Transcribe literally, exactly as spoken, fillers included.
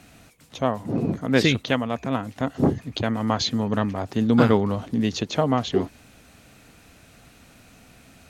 Ciao, adesso Sì. chiama l'Atalanta e chiama Massimo Brambati, il numero Ah. uno, gli dice: "Ciao Massimo".